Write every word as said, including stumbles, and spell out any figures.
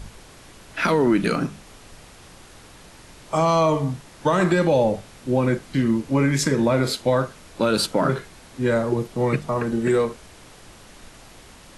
How are we doing? Um, Brian Daboll wanted to, what did he say, light a spark? Light a spark. With, yeah, with one of Tommy DeVito.